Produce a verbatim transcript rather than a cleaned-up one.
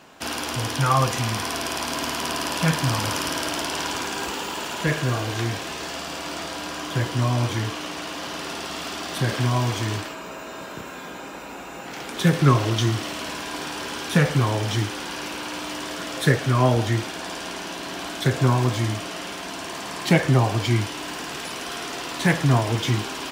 Technology. Technology. Technology. Technology. Technology. Technology. Technology. Technology. Technology. Technology. Technology.